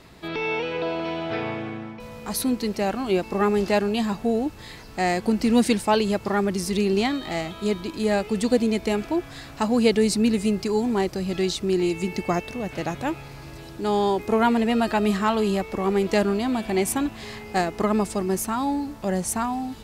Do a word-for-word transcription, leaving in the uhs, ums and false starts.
Assunto interno, ya programa interno ni hahu uh, continua filfali ya programa de Zurilian, uh, ya ya kujuka tinha tempo, hahu ya dois mil e vinte e um, mais to ya dois mil e vinte e quatro até data. No programa nebe kami halo ya programa interno ni makanesan uh, programa formação, oração